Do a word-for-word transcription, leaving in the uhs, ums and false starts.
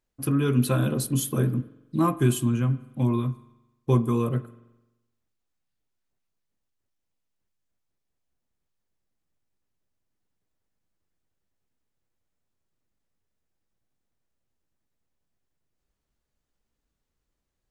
Hatırlıyorum, sen Erasmus'taydın. Ne yapıyorsun hocam orada hobi olarak?